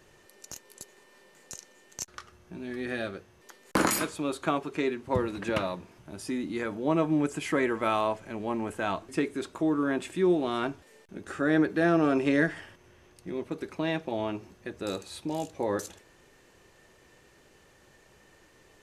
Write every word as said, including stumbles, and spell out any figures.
And there you have it. That's the most complicated part of the job. I see that you have one of them with the Schrader valve and one without. Take this quarter inch fuel line and cram it down on here. You want to put the clamp on at the small part